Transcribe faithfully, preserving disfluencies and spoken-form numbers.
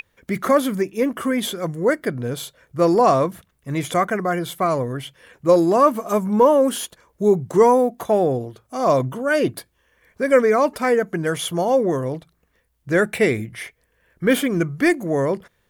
Because of the increase of wickedness, the love, and he's talking about his followers, the love of most will grow cold. Oh, great. They're going to be all tied up in their small world, their cage, missing the big world